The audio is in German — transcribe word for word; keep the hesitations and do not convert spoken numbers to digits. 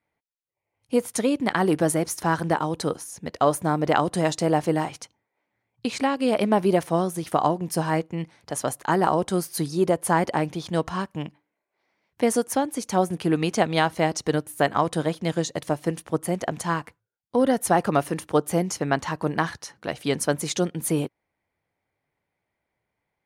Jetzt reden alle über selbstfahrende Autos, mit Ausnahme der Autohersteller vielleicht. Ich schlage ja immer wieder vor, sich vor Augen zu halten, dass fast alle Autos zu jeder Zeit eigentlich nur parken. Wer so zwanzigtausend Kilometer im Jahr fährt, benutzt sein Auto rechnerisch etwa fünf Prozent am Tag. Oder zwei Komma fünf Prozent, wenn man Tag und Nacht gleich vierundzwanzig Stunden zählt.